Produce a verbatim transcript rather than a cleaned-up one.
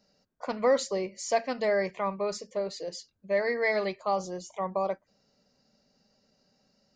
Conversely, secondary thrombocytosis very rarely causes thrombotic.